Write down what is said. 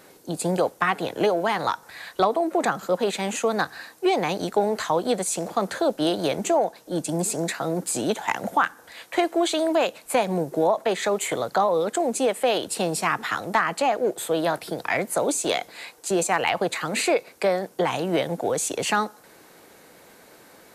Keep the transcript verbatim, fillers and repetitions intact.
已经有八点六万了。劳动部长何佩珊说呢，越南移工逃逸的情况特别严重，已经形成集团化。推估是因为在母国被收取了高额中介费，欠下庞大债务，所以要铤而走险。接下来会尝试跟来源国协商。